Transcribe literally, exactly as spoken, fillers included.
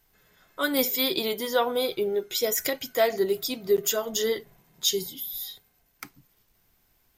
En effet, il est désormais une pièce capitale de l'équipe de Jorge Jesus.